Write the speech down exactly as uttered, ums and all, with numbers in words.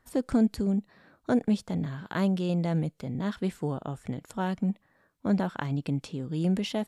für kundtun und mich danach eingehender mit den nach wie vor offenen Fragen und auch einigen Theorien beschäftigen